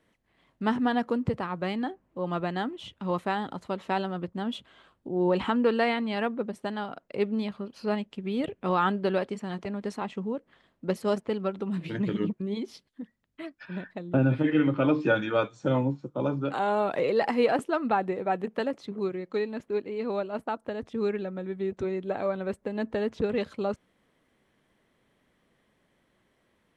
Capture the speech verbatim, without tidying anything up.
مهما انا كنت تعبانه وما بنامش، هو فعلا الاطفال فعلا ما بتنامش. والحمد لله يعني يا رب. بس انا ابني خصوصا الكبير هو عنده دلوقتي سنتين وتسعة شهور، بس هو ستيل برضو ما ربنا يخليك. بينامنيش. ربنا يخليك. انا فاكر ان خلاص يعني بعد سنه ونص خلاص بقى. اه لا، هي اصلا بعد بعد الثلاث شهور كل الناس تقول ايه هو الاصعب ثلاث شهور لما البيبي يتولد. لا، وانا بستنى الثلاث شهور يخلص.